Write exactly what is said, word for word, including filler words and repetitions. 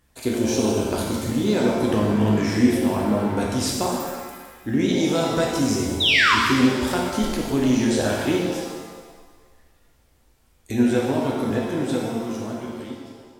quelque chose de particulier, alors que dans le monde juif, normalement, on ne baptise pas. Lui, il va baptiser. Il fait une pratique religieuse, un rite. Et nous avons à reconnaître que nous avons besoin de